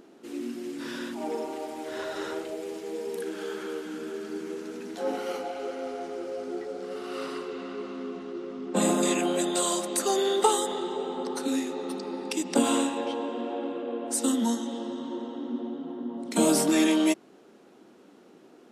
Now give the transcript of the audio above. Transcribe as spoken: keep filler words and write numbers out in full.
Gözlerimi